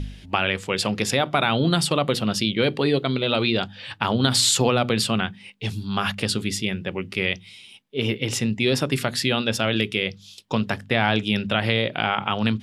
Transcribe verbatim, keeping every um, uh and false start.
vale el esfuerzo, aunque sea para una sola persona. Si yo he podido cambiarle la vida a una sola persona, es más que suficiente, porque el sentido de satisfacción de saber de que contacté a alguien, traje a, a una